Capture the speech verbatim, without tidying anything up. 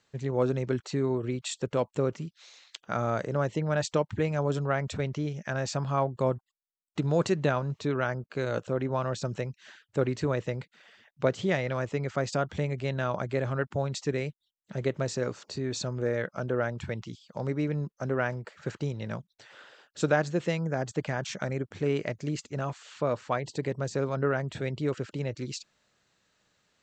wasn't able to reach the top thirty. Uh, you know, I think when I stopped playing, I was in rank twenty, and I somehow got demoted down to rank uh, thirty-one or something, thirty-two, I think. But yeah, you know, I think if I start playing again now, I get one hundred points today. I get myself to somewhere under rank twenty, or maybe even under rank fifteen, you know. So that's the thing, that's the catch. I need to play at least enough uh, fights to get myself under rank twenty or fifteen at least.